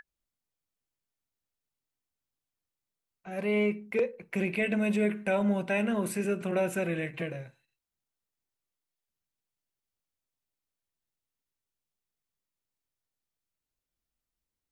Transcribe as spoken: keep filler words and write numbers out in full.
अरे क्रिकेट में जो एक टर्म होता है ना, उसी से थोड़ा सा रिलेटेड है।